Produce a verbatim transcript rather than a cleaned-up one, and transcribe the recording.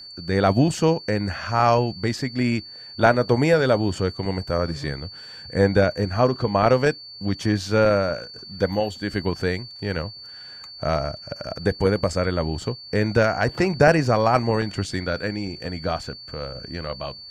del abuso and how basically la anatomía del abuso es como me estaba diciendo, and uh, and how to come out of it, which is uh, the most difficult thing, you know, uh, después de pasar el abuso. And uh, I think that is a lot more interesting than any any gossip, uh, you know, about